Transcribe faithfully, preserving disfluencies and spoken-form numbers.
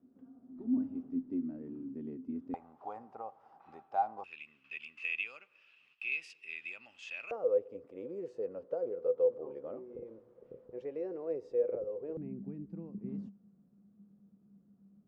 ¿Cómo es este tema del, del ETI, este encuentro de tangos del, del interior, que es, eh, digamos, cerrado? Hay que inscribirse, no está abierto a todo público, ¿no? Eh, en realidad no es cerrado. Un encuentro es